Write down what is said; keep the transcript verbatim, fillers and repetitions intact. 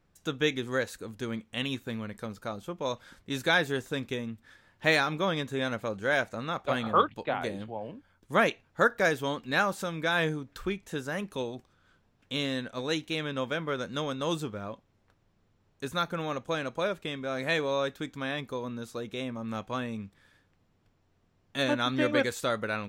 the biggest risk of doing anything when it comes to college football. These guys are thinking, hey, I'm going into the N F L draft. I'm not playing the hurt in a guys game. Won't. Right. Hurt guys won't. Now some guy who tweaked his ankle in a late game in November that no one knows about is not going to want to play in a playoff game and be like, hey, well, I tweaked my ankle in this late game. I'm not playing. And I'm your biggest with, star, but I don't